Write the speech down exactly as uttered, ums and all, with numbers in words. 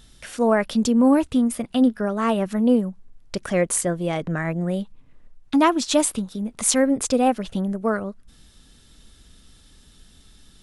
"Flora can do more things than any girl I ever knew," declared Sylvia admiringly. "And I was just thinking that the servants did everything in the world."